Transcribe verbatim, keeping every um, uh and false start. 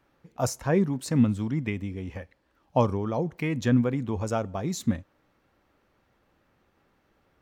अस्थायी रूप से मंजूरी दे दी गई है और रोल आउट के जनवरी दो हज़ार बाईस में